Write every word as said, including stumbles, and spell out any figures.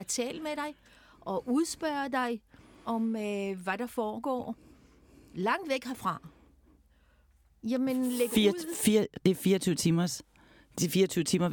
at tale med dig og udspørge dig om, øh, hvad der foregår langt væk herfra. Jamen, læg fire, ud. Fire, det er fireogtyve timers. De fireogtyve timer